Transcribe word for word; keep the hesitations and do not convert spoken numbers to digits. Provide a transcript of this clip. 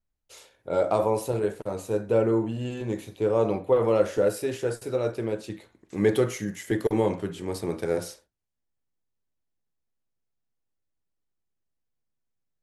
Euh, avant ça, j'avais fait un set d'Halloween, et cetera. Donc ouais, voilà, je suis assez, je suis assez dans la thématique. Mais toi, tu, tu fais comment un peu? Dis-moi, ça m'intéresse.